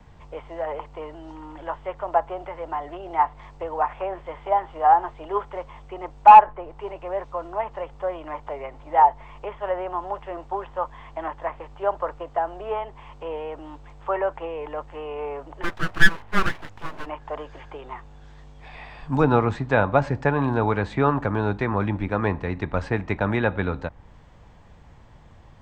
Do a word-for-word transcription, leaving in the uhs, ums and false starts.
Este, los excombatientes de Malvinas, peguajenses, sean ciudadanos ilustres, tiene parte, tiene que ver con nuestra historia y nuestra identidad. Eso le dimos mucho impulso en nuestra gestión, porque también eh, fue lo que lo que Néstor y Cristina. Bueno, Rosita, vas a estar en la inauguración, cambiando de tema olímpicamente, ahí te pasé, te cambié la pelota.